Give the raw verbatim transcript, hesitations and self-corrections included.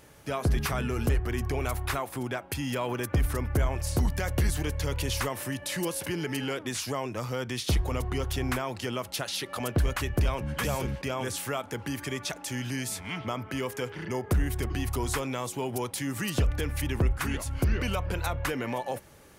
The outs they try look lit, but they don't have clout. Feel that P R with a different bounce. Boot that glizz with a Turkish round. three two or spin, let me learn this round. I heard this chick wanna Birkin now. Girl love chat shit, come and twerk it down, down, down. Let's fry up the beef, cause they chat too loose. mm-hmm. Man be off the no proof, the beef goes on now, it's World War Two. Re-up them, feed the recruits. Build up an emblem in my off.